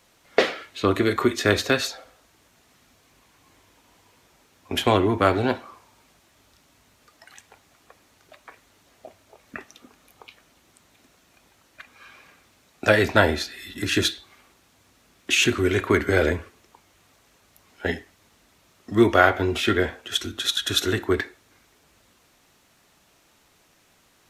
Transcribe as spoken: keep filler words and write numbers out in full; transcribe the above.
So I'll give it a quick taste test. I'm smelling rhubarb, isn't it? That is nice. It's just sugary liquid, really. Right, rhubarb and sugar, just just just a liquid.